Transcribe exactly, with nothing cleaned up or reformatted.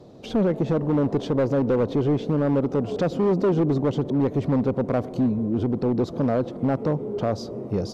Myślę, że jakieś argumenty trzeba znajdować. Jeżeli się nie ma merytorycznego czasu, jest dość, żeby zgłaszać jakieś mądre poprawki, żeby to udoskonalać. Na to czas jest.